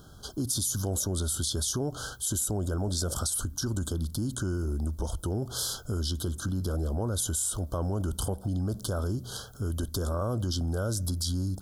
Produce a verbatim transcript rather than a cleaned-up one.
Et de ces subventions aux associations, ce sont également des infrastructures de qualité que nous portons. Euh, j'ai calculé dernièrement, là, ce sont pas moins de trente mille mètres carrés euh, de terrain, de gymnase dédiés